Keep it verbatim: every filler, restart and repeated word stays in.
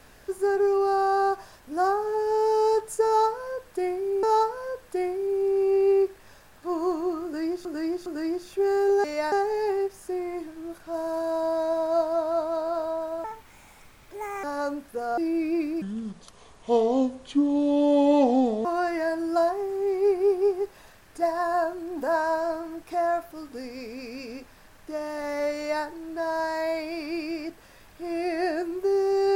Zarua Latzadik Latzadik Ulish Lish Lish Relav Simcha and the seeds of joy and light, tend them carefully day and night in the